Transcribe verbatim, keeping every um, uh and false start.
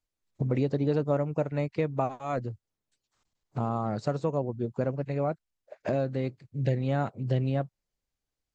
बढ़िया तरीके से गर्म करने के बाद, हाँ सरसों का वो भी गर्म करने के बाद, अ, देख धनिया धनिया